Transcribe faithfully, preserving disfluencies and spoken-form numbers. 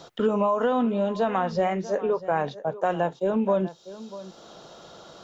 Promou reunions amb els ens locals per tal de fer un bon